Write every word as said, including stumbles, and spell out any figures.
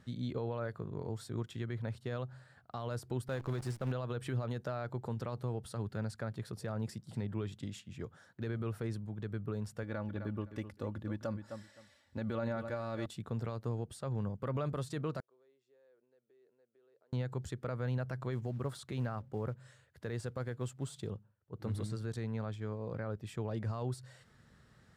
C E O, ale jako si určitě bych nechtěl, ale spousta jako věcí se tam dala vylepšit, hlavně ta jako kontrola toho obsahu, to je dneska na těch sociálních sítích nejdůležitější, že jo. Kde by byl Facebook, kde by byl Instagram, kde by byl TikTok, kdyby tam nebyla nějaká větší kontrola toho obsahu, no. Problém prostě byl takový, že neby, nebyli ani jako připravený na takový obrovský nápor, který se pak jako spustil. Potom, mm-hmm. co se zveřejnila, že jo, reality show Like House,